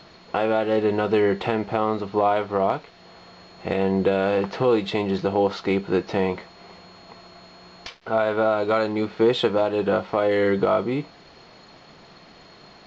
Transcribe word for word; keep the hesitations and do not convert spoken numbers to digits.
I've added another ten pounds of live rock, and uh, it totally changes the whole scape of the tank. I've uh, got a new fish. I've added a fire goby.